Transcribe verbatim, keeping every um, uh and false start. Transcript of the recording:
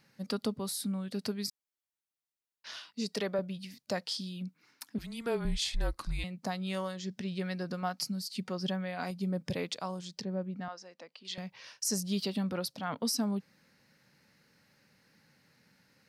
toto posunúť, toto by že treba byť taký vnímavejší na klienta, nie len, že prídeme do domácnosti, pozrieme a ideme preč, ale že treba byť naozaj taký, že sa s dieťaťom porozprávam o samote.